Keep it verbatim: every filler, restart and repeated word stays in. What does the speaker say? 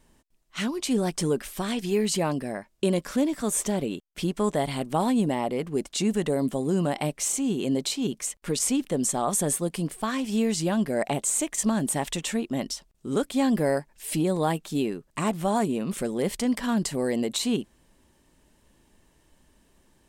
How would you like to look five years younger? In a clinical study, people that had volume added with Juvederm Voluma X C in the cheeks perceived themselves as looking five years younger at six months after treatment. Look younger, feel like you. Add volume for lift and contour in the cheek.